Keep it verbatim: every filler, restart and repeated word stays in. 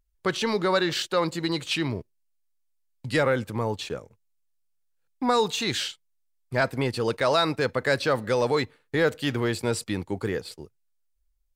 Почему говоришь, что он тебе ни к чему?» Геральт молчал. «Молчишь», — отметила Каланте, покачав головой и откидываясь на спинку кресла.